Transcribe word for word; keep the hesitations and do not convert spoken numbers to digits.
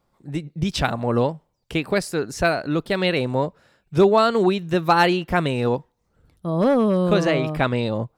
D- diciamolo, che questo sarà, lo chiameremo The One with the Vari Cameo. Oh. Cos'è il cameo?